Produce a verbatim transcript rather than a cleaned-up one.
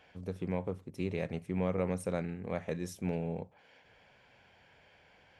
ده في مواقف كتير، يعني في مرة مثلا واحد اسمه